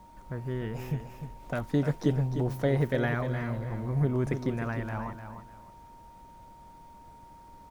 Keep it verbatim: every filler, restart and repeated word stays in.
ไม่พี่แต่พี่ก็กินบุฟเฟ่ต์ไปแล้วแล้วผมก็ไม่รู้จะกินอะไรแล้ว